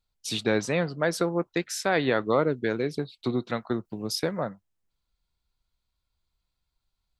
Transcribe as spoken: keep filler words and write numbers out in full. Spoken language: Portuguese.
esses desenhos, mas eu vou ter que sair agora, beleza? Tudo tranquilo com você, mano?